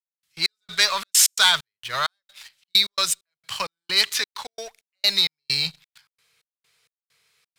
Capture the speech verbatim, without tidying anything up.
He was a bit of a savage, all right? He was a political enemy